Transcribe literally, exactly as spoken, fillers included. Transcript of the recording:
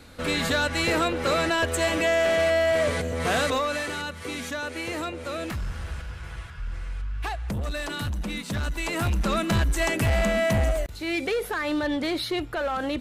की शादी हम तो नाचेंगे, है भोलेनाथ की शादी हम तो, है भोलेनाथ की शादी हम तो नाचेंगे। शिरडी साईं मंदिर शिव कॉलोनी